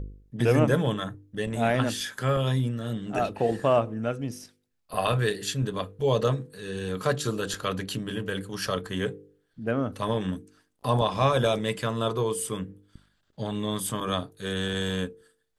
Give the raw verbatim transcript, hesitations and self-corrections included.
Değil Bildin mi? değil mi ona? Beni Aynen. aşka inandır. Ha, kolpa bilmez miyiz? Abi şimdi bak bu adam e, kaç yılda çıkardı kim bilir belki bu şarkıyı. Değil mi? Tamam mı? Ama hala mekanlarda olsun. Ondan sonra